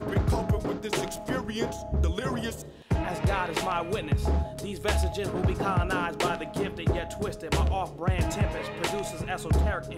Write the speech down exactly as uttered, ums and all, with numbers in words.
Been coping with this experience, delirious. As God is my witness, these vestiges will be colonized by the gifted yet twisted. My off-brand tempest produces esoteric